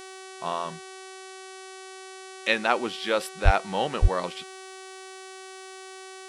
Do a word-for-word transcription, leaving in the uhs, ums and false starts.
Um, and that was just that moment where I was just